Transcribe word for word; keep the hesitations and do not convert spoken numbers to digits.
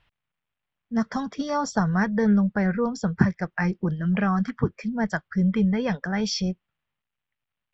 นักท่องเที่ยวสามารถเดินลงไปร่วมสัมผัสกับไออุ่นน้ำร้อนที่ผุดขึ้นมาจากพื้นดินได้อย่างใกล้ชิด